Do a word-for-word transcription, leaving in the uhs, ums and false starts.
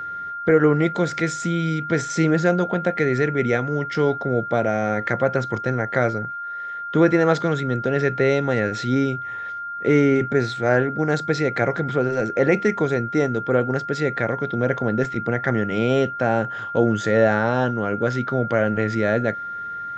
Pero lo único es que sí, pues sí me estoy dando cuenta que sí serviría mucho como para capa de transporte en la casa. Tú que tienes más conocimiento en ese tema y así, eh, pues alguna especie de carro que pues, o sea, eléctricos entiendo, pero alguna especie de carro que tú me recomiendes, tipo una camioneta o un sedán o algo así como para necesidades de acá.